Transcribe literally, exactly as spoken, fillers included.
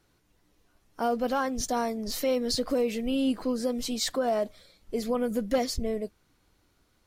Albert Einstein's famous equation E equals mc squared is one of the best known